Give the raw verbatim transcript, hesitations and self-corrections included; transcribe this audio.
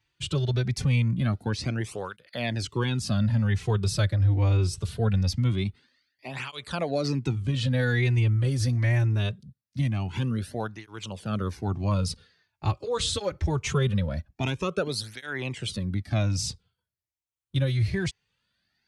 a little bit between, you know, of course, Henry Ford and his grandson, Henry Ford the Second, who was the Ford in this movie, and how he kind of wasn't the visionary and the amazing man that, you know, Henry Ford, the original founder of Ford, was, uh, or so it portrayed anyway. But I thought that was very interesting because, you know, you hear